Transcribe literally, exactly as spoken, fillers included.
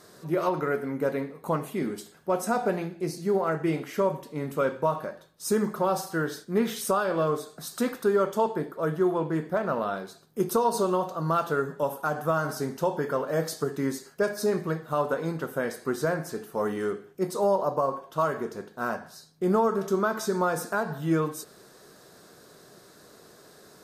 the algorithm getting confused. What's happening is you are being shoved into a bucket. Sim clusters, niche silos, stick to your topic or you will be penalized. It's also not a matter of advancing topical expertise, that's simply how the interface presents it for you. It's all about targeted ads. In order to maximize ad yields,